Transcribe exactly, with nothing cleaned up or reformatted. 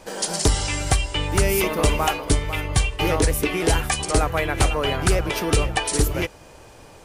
Dieguito, hermano. Diego Tresikila, toda la vaina que apoyan. Diego Pichulo.